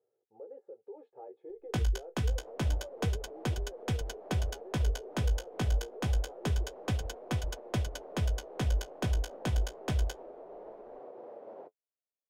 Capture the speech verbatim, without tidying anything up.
મને સંતોષ થાય છે કે વિદ્યાર્થીઓ